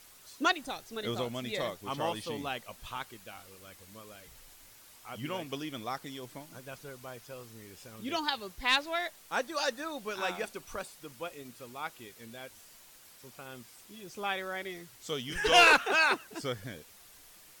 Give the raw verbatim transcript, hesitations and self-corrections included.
Money Talks. Money Talks. It was Talks. on Money yeah. Talks. With I'm Charlie also Sheen. like a pocket dialer, like a like. I'd you don't like, believe in locking your phone? That's what everybody tells me. To sound. You good. Don't have a password? I do, I do, but like uh, you have to press the button to lock it, and that's sometimes you just slide it right in. So you go. so,